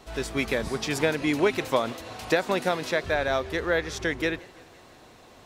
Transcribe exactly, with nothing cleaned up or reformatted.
this weekend, which is going to be wicked fun. Definitely come and check that out. Get registered, get a